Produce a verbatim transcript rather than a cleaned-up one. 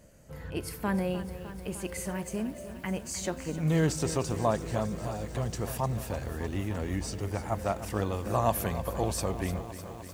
It's funny, it's exciting, and it's shocking. Nearest to sort of like um, uh, going to a fun fair, really. You know, you sort of have that thrill of laughing, but also being